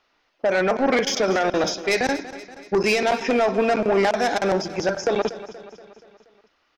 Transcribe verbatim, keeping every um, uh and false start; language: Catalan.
Per a no avorrir-se durant l'espera, podia anar fent alguna mullada en els guisats de les